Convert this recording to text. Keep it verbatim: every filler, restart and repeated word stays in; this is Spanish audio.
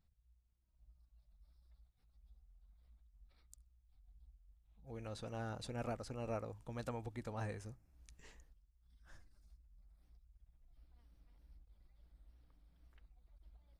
Uy, no, suena, suena raro, suena raro. Coméntame un poquito más de eso.